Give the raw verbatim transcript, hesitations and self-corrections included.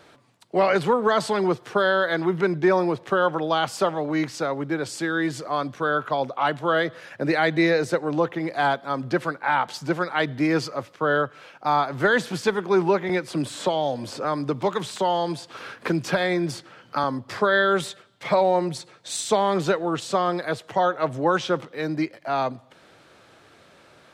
Well, as we're wrestling with prayer, and we've been dealing with prayer over the last several weeks, uh, we did a series on prayer called I Pray, and the idea is that we're looking at um, different apps, different ideas of prayer, uh, very specifically looking at some Psalms. Um, the book of Psalms contains um, prayers, poems, songs that were sung as part of worship in the uh,